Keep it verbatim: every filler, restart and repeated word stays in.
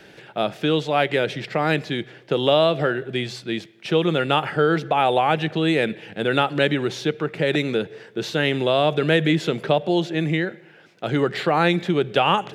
Uh, feels like uh, she's trying to to love her these these children. They're not hers biologically, and, and they're not maybe reciprocating the, the same love. There may be some couples in here uh, who are trying to adopt